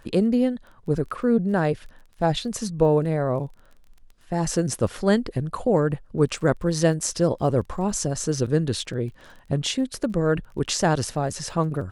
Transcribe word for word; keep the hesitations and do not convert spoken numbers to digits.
The Indian, with a crude knife, fashions his bow and arrow, fastens the flint and cord, which represents still other processes of industry, and shoots the bird which satisfies his hunger.